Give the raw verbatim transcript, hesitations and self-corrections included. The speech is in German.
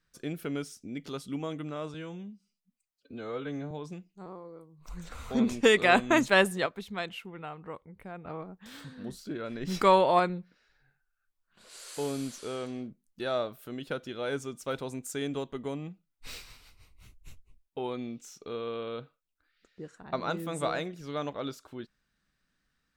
Infamous Niklas-Luhmann-Gymnasium in Erlinghausen. Oh. Und, Digga, ähm, ich weiß nicht, ob ich meinen Schulnamen droppen kann, aber musst du ja nicht. Go on. Und ähm, ja, für mich hat die Reise zweitausendzehn dort begonnen. Und äh, am Anfang war eigentlich sogar noch alles cool.